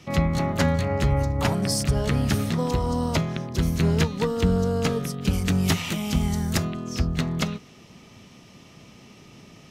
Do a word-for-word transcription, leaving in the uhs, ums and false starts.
On the study floor with the words in your hands.